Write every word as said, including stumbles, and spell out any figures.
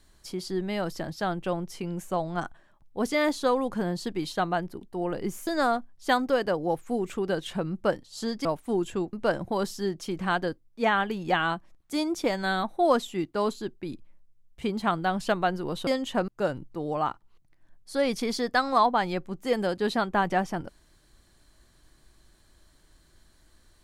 其实没有想象中轻松啊。我现在收入可能是比上班族多了一些呢，相对的我付出的成本，时间有付出成本或是其他的压力呀、啊、金钱呢、啊，或许都是比平常当上班族的时间成本更多啦。所以其实当老板也不见得就像大家想的